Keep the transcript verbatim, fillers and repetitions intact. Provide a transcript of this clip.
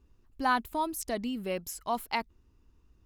platform study webs of